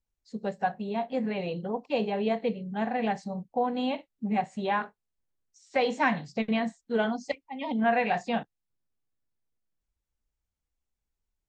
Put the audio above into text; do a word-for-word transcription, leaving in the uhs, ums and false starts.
supuesta tía, y reveló que ella había tenido una relación con él de hacía seis años. Tenían, duraron seis años en una relación.